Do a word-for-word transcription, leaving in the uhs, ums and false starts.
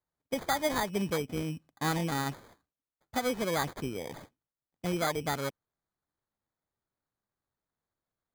This budget has been busy, on and off, probably for the last two years, and we've already got a